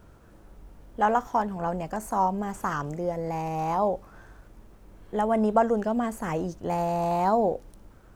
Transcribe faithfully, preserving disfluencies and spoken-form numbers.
แล้วละครของเราเนี่ยก็ซ้อมมาสามเดือนแล้วแล้ววันนี้บอลลูนก็มาสายอีกแล้ว